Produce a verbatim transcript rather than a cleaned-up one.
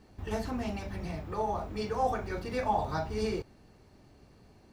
แล้วทำไมในแผนกโด้มีโด้คนเดียวที่ได้ออกครับพี่